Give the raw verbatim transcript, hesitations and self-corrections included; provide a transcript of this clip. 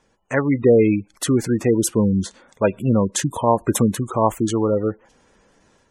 every day, two or three tablespoons, like, you know, two coffee between two coffees or whatever.